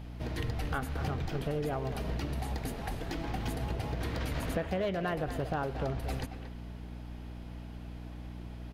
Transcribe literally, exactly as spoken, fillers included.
Ah, no, non ci arriviamo. Perché lei non ha il doppio salto.